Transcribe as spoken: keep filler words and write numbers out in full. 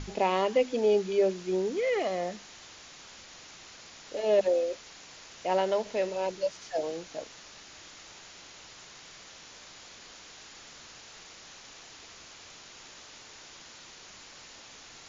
Entrada que nem guiozinha? Ah, ela não foi uma adoção, então.